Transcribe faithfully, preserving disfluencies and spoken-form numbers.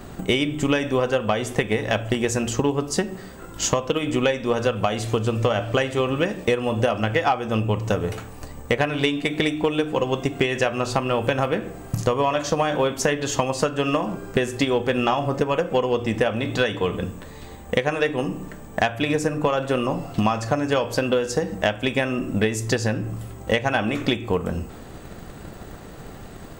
आठ जुलाई दो हज़ार बाईस থেকে অ্যাপ্লিকেশন শুরু হচ্ছে। सत्रह जुलाई दो हज़ार बाईस पर्यन्त অ্যাপ্লাই চলবে। এর মধ্যে আপনাকে আবেদন করতে হবে। এখানে লিংকে ক্লিক করলে পরবর্তী পেজ আপনার সামনে ওপেন হবে। তবে অনেক সময় ওয়েবসাইটের সমস্যার জন্য পেজটি ওপেন নাও হতে পারে, পরবর্তীতে আপনি ট্রাই করবেন। এখানে দেখুন অ্যাপ্লিকেশন করার জন্য মাঝখানে যে অপশন রয়েছে অ্যাপ্লিক্যান্ট রেজিস্ট্রেশন, এখানে আপনি ক্লিক করবেন।